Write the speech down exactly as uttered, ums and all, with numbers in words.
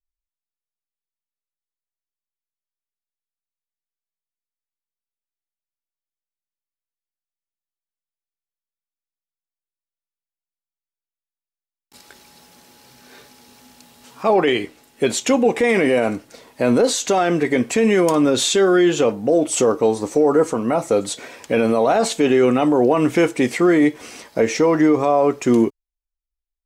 Howdy, it's Tubal Cain again, and this time to continue on this series of bolt circles, the four different methods. And in the last video, number one fifty-three, I showed you how to